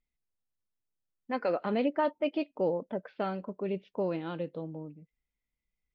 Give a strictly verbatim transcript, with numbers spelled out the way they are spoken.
なんかアメリカって結構たくさん国立公園あると思うんです。